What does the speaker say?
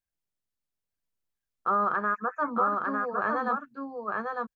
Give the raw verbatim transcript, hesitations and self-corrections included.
اه انا عامة اه انا برضو انا عامة لما برضو انا لما